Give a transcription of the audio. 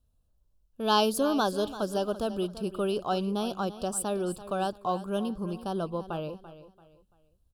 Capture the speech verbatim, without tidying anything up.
ৰাইজৰ মাজত সজাগতা বৃদ্ধি কৰি অন্যায় অত্যাচাৰ ৰোধ কৰাত অগ্ৰণী ভূমিকা লব পাৰে